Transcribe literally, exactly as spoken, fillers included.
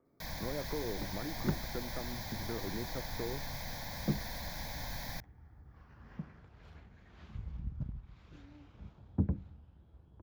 No jako malý kluk jsem tam byl hodně často.